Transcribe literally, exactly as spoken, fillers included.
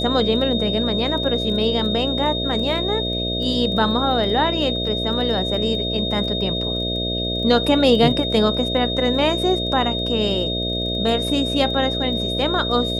préstamo ya y me lo entreguen mañana, pero si me digan venga mañana y vamos a evaluar y el préstamo le va a salir en tanto tiempo. No que me digan que tengo que esperar tres meses para que ver si sí aparezco en el sistema o